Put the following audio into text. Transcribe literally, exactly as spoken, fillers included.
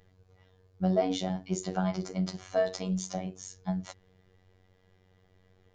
Malaysia is divided into thirteen states and